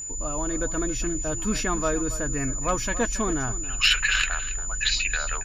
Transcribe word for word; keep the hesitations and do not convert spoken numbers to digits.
ئەوانەی بە تەمەنیشن تووشیان ڤایرۆسە دێن ڕەوشەکە چۆنە؟ ڕەوشەکە خراپە مەترسیدارە و